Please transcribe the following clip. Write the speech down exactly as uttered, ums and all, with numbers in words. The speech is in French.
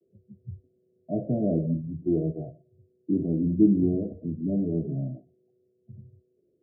Attends-là, dit Pipeau au hasard, et dans une demi-heure, il vient me rejoindre.